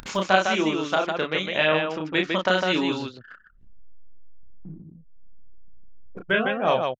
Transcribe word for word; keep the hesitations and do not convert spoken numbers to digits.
fantasioso, sabe? Também é um filme bem fantasioso. Bem legal.